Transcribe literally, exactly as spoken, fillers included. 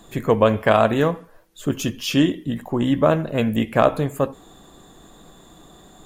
specifico bancario, sul C C il cui I B A N è indicato in fattura.